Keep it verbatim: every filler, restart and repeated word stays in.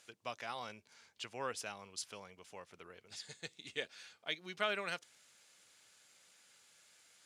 that Buck Allen, Javoris Allen, was filling before for the Ravens. yeah, I, we probably don't have to